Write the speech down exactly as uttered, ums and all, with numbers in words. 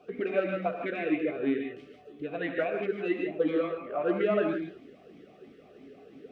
இப்படிதான் சக்கரை இருக்காது. இதனை பயன்படுத்த அருமையான